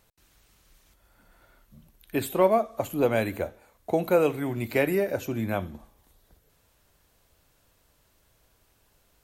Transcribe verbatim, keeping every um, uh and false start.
Es troba a Sud-amèrica: conca del riu Nickerie a Surinam.